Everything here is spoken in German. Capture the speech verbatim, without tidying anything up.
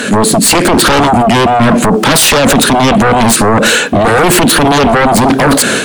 wo es ein Zirkeltraining gegeben hat, wo Passschärfe trainiert worden ist, wo Läufe trainiert worden sind, auch